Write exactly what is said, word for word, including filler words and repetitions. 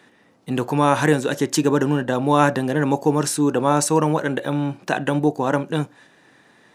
inda kuma har yanzu ake ci gaba da nuna damuwa dangane da makomarsu da ma sauran waɗanda 'yan ta'addan Boko Haram ɗin